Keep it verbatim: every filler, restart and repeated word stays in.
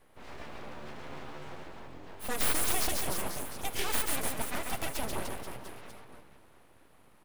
For future performance, it has to be the architecture.